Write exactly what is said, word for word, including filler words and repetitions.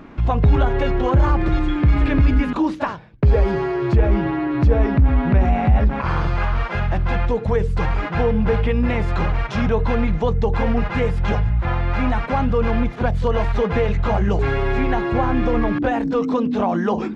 Fanculo anche il tuo rap che mi disgusta. J, J, J, Mel. Ah, è tutto questo, bombe che innesco. Giro con il volto come un teschio, fino a quando non mi spezzo l'osso del collo, fino a quando non perdo il controllo.